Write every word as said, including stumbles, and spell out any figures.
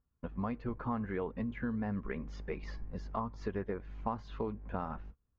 Of mitochondrial intermembrane space is oxidative phosphodiesterase.